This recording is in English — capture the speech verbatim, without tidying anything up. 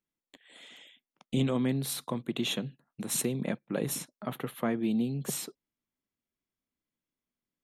In women's competition, the same applies: after five innings